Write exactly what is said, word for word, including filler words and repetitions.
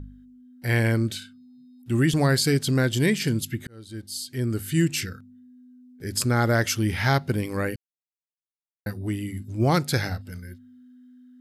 And the reason why I say it's imagination is because it's in the future. It's not actually happening right now that we want to happen. It,